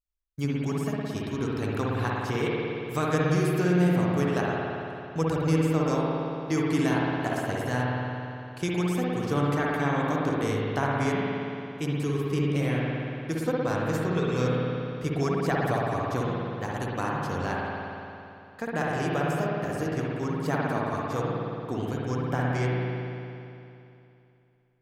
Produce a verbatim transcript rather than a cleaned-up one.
Nhưng cuốn sách chỉ thu được thành công hạn chế và gần như rơi ngay vào quên lãng. Một thập niên sau đó, điều kỳ lạ đã xảy ra. Khi cuốn sách của John Krakauer có tựa đề Tan biến, Into Thin Air, được xuất bản với số lượng lớn, thì cuốn Chạm vào khoảng trống đã được bán trở lại. Các đại lý bán sách đã giới thiệu cuốn Chạm vào khoảng trống cùng với cuốn Tan biến.